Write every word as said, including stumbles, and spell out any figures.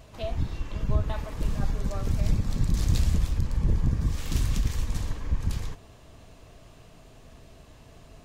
है, एंड गोटा पट्टी का भी वर्क है।